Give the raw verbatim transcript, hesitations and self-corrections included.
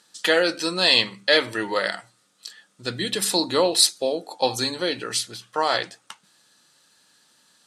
carried the name everywhere. The beautiful girl spoke of the invaders with pride.